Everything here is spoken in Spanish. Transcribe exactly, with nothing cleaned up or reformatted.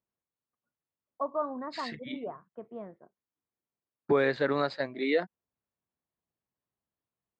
O con una Sí, sangría, ¿qué piensas? puede ser una sangría.